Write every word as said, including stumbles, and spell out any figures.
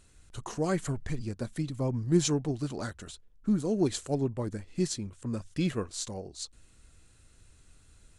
to cry for pity at the fate of our miserable little actress, who is always followed by the hissing from the theatre stalls.